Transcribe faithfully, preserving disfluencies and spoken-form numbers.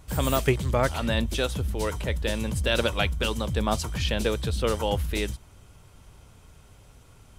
coming up, beating back, and then just before it kicked in, instead of it like building up to a massive crescendo, it just sort of all fades